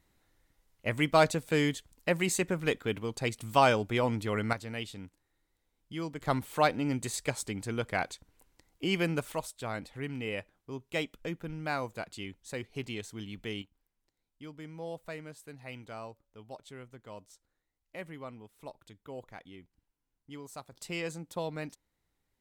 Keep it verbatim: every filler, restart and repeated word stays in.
Every bite of food, every sip of liquid will taste vile beyond your imagination. You will become frightening and disgusting to look at. Even the frost giant Hrimnir will gape open-mouthed at you, so hideous will you be. You'll be more famous than Heimdall, the Watcher of the Gods. Everyone will flock to gawk at you. You will suffer tears and torment.